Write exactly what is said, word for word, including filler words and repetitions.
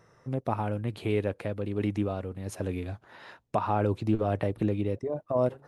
में पहाड़ों ने घेर रखा है, बड़ी बड़ी दीवारों ने, ऐसा लगेगा। पहाड़ों की दीवार टाइप की लगी रहती है। और